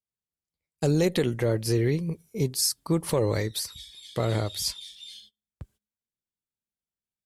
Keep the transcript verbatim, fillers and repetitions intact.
A little drudgery is good for wives, perhaps.